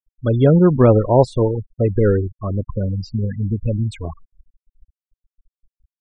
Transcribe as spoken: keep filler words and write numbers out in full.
My younger brother also lay buried on the plains near Independence Rock.